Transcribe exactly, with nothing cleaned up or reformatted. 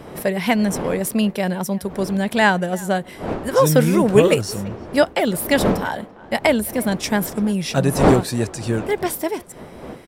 för hennes hår. Jag sminkade henne, alltså hon tog på sig mina kläder. Alltså så här, det var så, så roligt. Person. Jag älskar sånt här. Jag älskar sån här transformation. Ja, det tycker jag också är jättekul. Det är det bästa jag vet.